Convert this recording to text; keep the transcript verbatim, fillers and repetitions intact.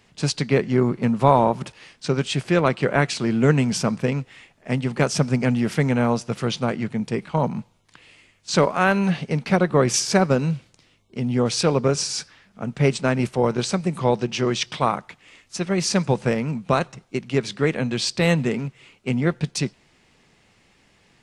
just to get you involved so that you feel like you're actually learning something and you've got something under your fingernails the first night you can take home. So on, in category seven in your syllabus, on page ninety-four, there's something called the Jewish clock. It's a very simple thing, but it gives great understanding in your particular